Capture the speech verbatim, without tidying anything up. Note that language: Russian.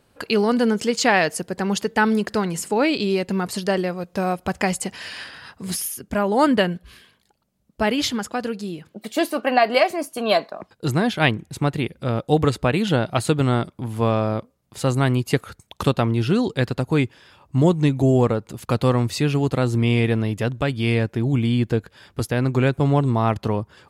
и Лондон отличаются, потому что там никто не свой, и это мы обсуждали вот в подкасте про Лондон. Париж и Москва другие. Чувства принадлежности нету. Знаешь, Ань, смотри, образ Парижа, особенно в, в сознании тех, кто там не жил, это такой модный город, в котором все живут размеренно, едят багеты, улиток, постоянно гуляют по Монмартру.